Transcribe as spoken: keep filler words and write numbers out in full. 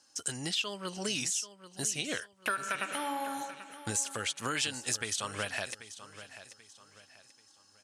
initial release, initial release is here. This first version is based on Red Hat.